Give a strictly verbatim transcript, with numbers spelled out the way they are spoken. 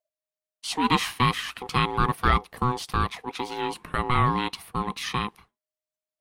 Swedish fish contain modified cornstarch which is used primarily to form its shape.